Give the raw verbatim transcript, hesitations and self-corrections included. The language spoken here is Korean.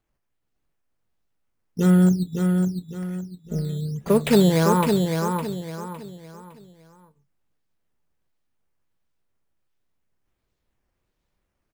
음, 음, 그렇겠네요. 그렇겠네요.